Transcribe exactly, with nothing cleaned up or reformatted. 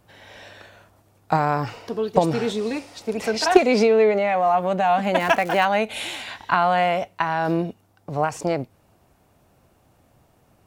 A to boli tie pom- štyri živly? štyri centra? štyri živly, nie, bola voda, oheň a tak ďalej. Ale um, vlastne